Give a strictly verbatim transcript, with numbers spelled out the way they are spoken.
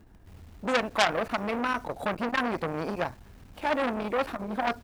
เดือนก่อนโดทำได้มากกว่าคนที่นั่งอยู่ตรงนี้อีกอะแค่เดือนนี้โดทำยอด